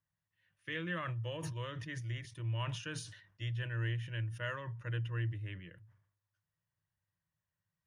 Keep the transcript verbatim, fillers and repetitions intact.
Failure on both loyalties leads to monstrous degeneration in feral predatory behavior.